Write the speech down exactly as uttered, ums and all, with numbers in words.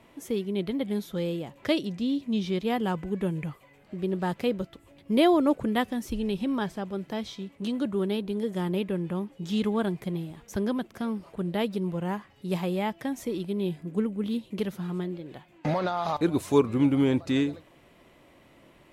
sai gine dandalin soyayya kai idi Nigeria labu dondo bin ba kai batu ne wono kunda kan sigine himma sabon tashi ginga donai dinga ganai dondon girwaran kaneya sangamat kan kunda ginbura yahaya kan sai igine gulguli girfa hamandinda mona irga for dumdumente